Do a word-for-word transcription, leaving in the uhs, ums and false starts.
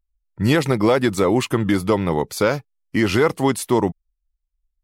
нежно гладит за ушком бездомного пса и жертвует сто рублей